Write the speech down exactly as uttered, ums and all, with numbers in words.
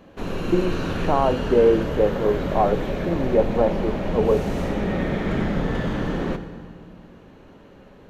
These shy gay geckos are extremely aggressive towards